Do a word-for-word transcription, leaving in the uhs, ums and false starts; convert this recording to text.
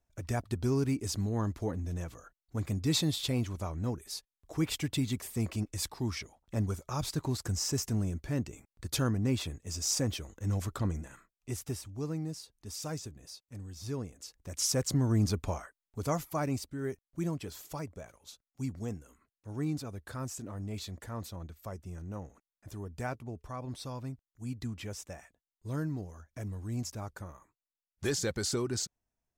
Adaptability is more important than ever. When conditions change without notice, quick strategic thinking is crucial. And with obstacles consistently impending, determination is essential in overcoming them. It's this willingness, decisiveness, and resilience that sets Marines apart. With our fighting spirit, we don't just fight battles, we win them. Marines are the constant our nation counts on to fight the unknown. And through adaptable problem solving, we do just that. Learn more at marines dot com. This episode is